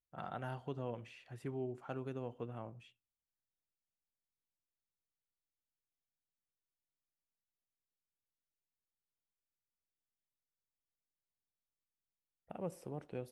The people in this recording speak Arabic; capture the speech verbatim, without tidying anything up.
آه، انا هاخدها وامشي، هسيبه في حاله كده واخدها وامشي. لا بس برضه يا